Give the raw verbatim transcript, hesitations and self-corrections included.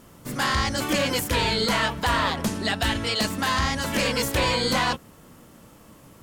Manos tienes que lavar, lavarte las manos tienes que lavar.